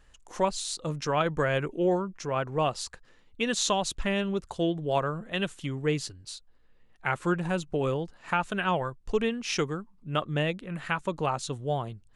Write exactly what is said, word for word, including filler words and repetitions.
crusts of dry bread or dried rusk, in a saucepan with cold water and a few raisins. After it has boiled half an hour, put in sugar, nutmeg, and half a glass of wine.